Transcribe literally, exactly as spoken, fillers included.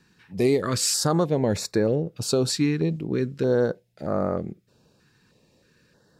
They are, some of them are still associated with the um,